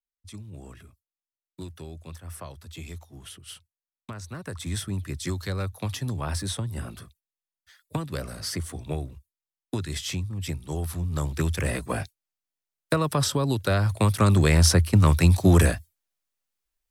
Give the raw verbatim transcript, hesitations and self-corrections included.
de um olho. Lutou contra a falta de recursos, mas nada disso impediu que ela continuasse sonhando. Quando ela se formou, o destino de novo não deu trégua. Ela passou a lutar contra uma doença que não tem cura.